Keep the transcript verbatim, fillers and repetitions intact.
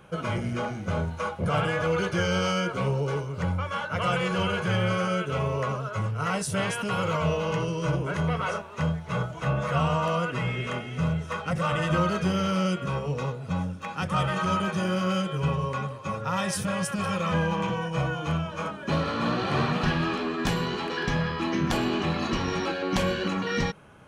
Got it on the dirt road. I got it on the dirt road. Ice Festival. Got it. I got it on the dirt road. I got it on the dirt road. Ice Festival.